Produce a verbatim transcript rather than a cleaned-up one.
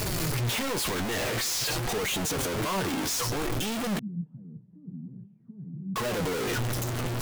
Kills were next. Portions of their bodies, or even incredibly.